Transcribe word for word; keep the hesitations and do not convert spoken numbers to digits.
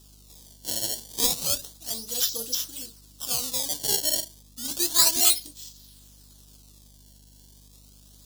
and just go to sleep. So I'm going to